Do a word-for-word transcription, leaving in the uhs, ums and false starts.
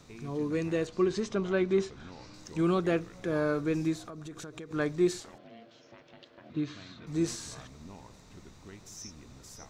Now when there's pulley systems like this, you know that uh, when these objects are kept like this, this this